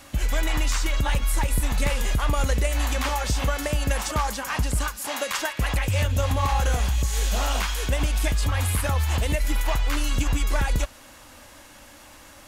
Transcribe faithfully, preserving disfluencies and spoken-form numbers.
Running this shit like Tyson Gay. I'm a LaDainian Marshall, remain a charger. I just hops on the track like I am the martyr. Uh, let me catch myself, and if you fuck me, you be by your